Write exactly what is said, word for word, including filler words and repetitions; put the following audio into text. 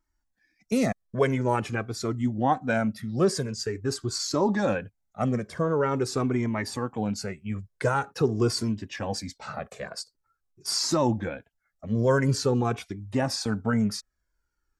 And when you launch an episode, you want them to listen and say, this was so good. I'm going to turn around to somebody in my circle and say, you've got to listen to Chelsea's podcast. It's so good. I'm learning so much. The guests are bringing